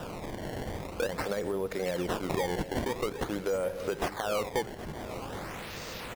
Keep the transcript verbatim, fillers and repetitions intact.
And tonight we're looking at issues in through the, the childhood